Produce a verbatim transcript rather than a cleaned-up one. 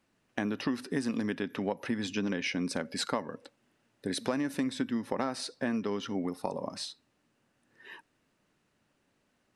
And the truth isn't limited to what previous generations have discovered. There is plenty of things to do for us and those who will follow us.